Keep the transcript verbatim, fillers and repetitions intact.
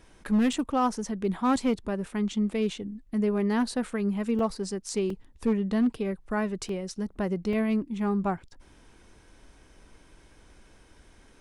Commercial classes had been hard hit by the French invasion, and they were now suffering heavy losses at sea through the Dunkirk privateers led by the daring Jean Bart.